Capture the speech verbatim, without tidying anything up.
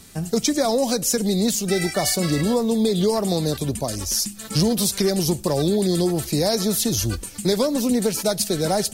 Eu tive a honra de ser ministro da Educação de Lula no melhor momento do país. Juntos criamos o ProUni, o Novo Fies e o SISU. Levamos universidades federais